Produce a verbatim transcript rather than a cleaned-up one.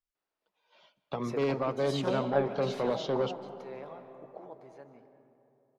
També va vendre moltes de les seves... Cette compétition a eu lieu en Angleterre au cours des années.